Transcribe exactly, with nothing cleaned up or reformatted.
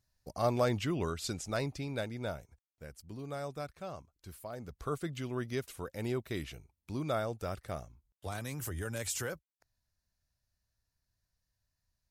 Online jeweler since nineteen ninety-nine. That's Blue Nile dot com to find the perfect jewelry gift for any occasion. Blue Nile dot com. Planning for your next trip?